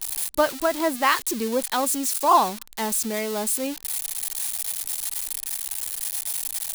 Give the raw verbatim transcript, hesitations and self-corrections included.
"But what has that to do with Elsie's fall?" asked Mary Leslie.